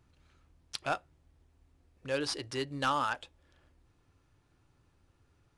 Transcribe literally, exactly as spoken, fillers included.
Oh, notice it did not